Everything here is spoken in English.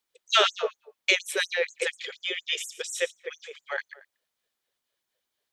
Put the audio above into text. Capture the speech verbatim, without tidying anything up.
So, it's a it's a community specifically for